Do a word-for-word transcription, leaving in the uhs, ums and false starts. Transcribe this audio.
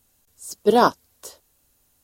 spratt